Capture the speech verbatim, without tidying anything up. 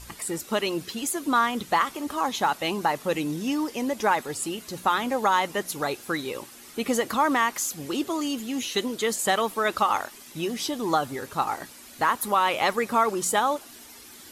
is putting peace of mind back in car shopping by putting you in the driver's seat to find a ride that's right for you. Because at CarMax, we believe you shouldn't just settle for a car. You should love your car. That's why every car we sell